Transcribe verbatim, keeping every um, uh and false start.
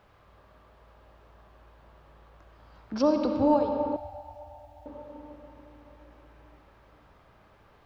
джой тупой